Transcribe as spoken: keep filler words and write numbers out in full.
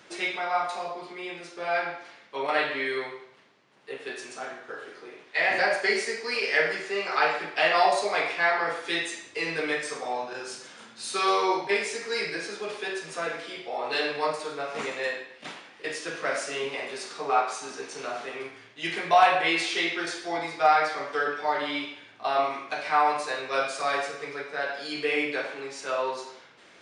Take my laptop with me in this bag, but when I do, it fits inside me perfectly. And that's basically everything I could, and also my camera fits in the mix of all of this. So basically, this is what fits inside the Keepall, and then once there's nothing in it, it's depressing and just collapses into nothing. You can buy base shapers for these bags from third-party um, accounts and websites and things like that. eBay definitely sells